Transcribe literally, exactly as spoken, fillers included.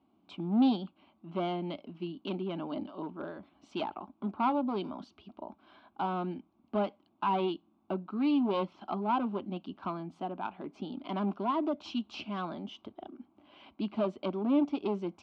to me than the Indiana win over Seattle, and probably most people. Um, but I agree with a lot of what Nicki Collen said about her team, and I'm glad that she challenged them, because Atlanta is a